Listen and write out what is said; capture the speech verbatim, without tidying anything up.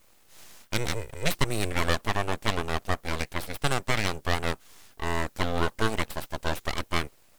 Mistä mihin vielä palataan kellonajan Tapio, eli siis tänään perjantaina kello kahdeksantoista eteenpäin